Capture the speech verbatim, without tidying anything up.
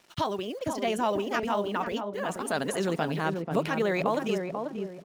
Halloween, because today is Halloween. Happy Halloween, Aubrey. Seven. This is really fun. We have vocabulary, all of these.